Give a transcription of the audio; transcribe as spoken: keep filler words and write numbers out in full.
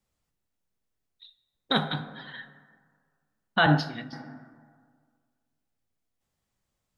हाँ जी, हाँ जी।